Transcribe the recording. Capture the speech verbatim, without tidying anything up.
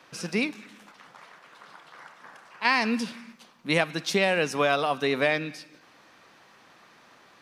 And we have the chair as well of the event,